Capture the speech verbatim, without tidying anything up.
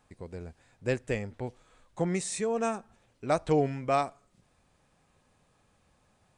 del, del tempo, commissiona la tomba